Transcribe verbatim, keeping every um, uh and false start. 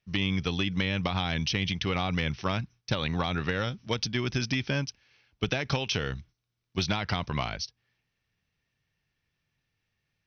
being the lead man behind changing to an odd man front, telling Ron Rivera what to do with his defense. But that culture was not compromised.